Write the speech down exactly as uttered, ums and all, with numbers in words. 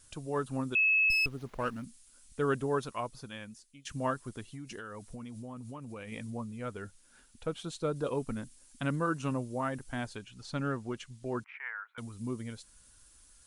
towards one of the of his apartment. There were doors at opposite ends, each marked with a huge arrow pointing one one way and one the other. Touched the stud to open it, and emerged on a wide passage, the center of which bore chairs and was moving in a...